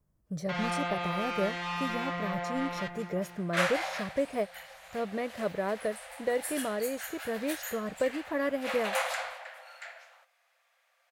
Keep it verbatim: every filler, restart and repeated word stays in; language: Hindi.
जब मुझे बताया गया कि यह प्राचीन क्षतिग्रस्त मंदिर शापित है, तब मैं घबरा कर डर के मारे इसके प्रवेश द्वार पर ही खड़ा रह गया।